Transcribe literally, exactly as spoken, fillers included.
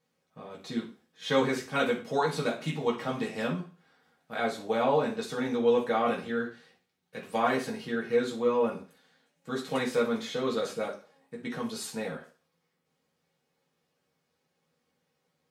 uh, to show his kind of importance so that people would come to him as well, and discerning the will of God and hear advice and hear his will. And verse twenty-seven shows us that it becomes a snare.